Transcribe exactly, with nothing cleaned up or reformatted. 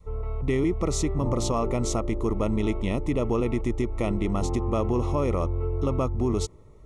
Dewi Persik mempersoalkan sapi kurban miliknya tidak boleh dititipkan di Masjid Babul Hoirot, Lebak Bulus.